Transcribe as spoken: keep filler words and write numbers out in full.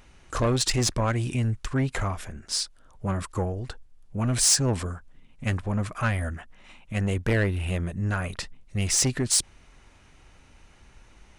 closed his body in three coffins, one of gold, one of silver, and one of iron, and they buried him at night in a secret